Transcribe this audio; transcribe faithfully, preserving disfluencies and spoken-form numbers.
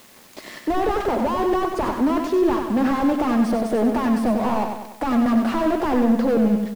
นายรัฐบอกว่านอกจากหน้าที่หลักนะคะในการส่งเสริมการส่งออกการนำเข้าและการลงทุน